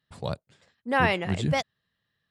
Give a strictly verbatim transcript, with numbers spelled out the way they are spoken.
What? No, would, no, would but